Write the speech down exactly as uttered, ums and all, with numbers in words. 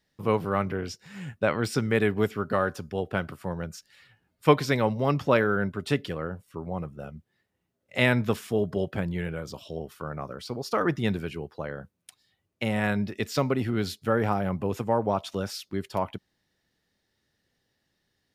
of over-unders that were submitted with regard to bullpen performance, focusing on one player in particular for one of them, and the full bullpen unit as a whole for another. So we'll start with the individual player. And it's somebody who is very high on both of our watch lists. We've talked